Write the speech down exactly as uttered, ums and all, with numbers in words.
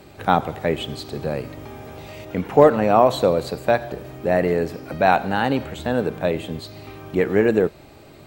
complications to date. Importantly also, it's effective. That is, about ninety percent of the patients get rid of their